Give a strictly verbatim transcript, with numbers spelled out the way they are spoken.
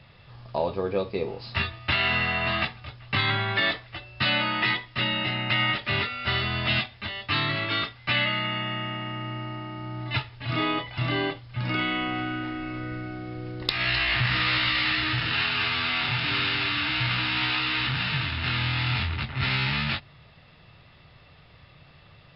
all George L. cables.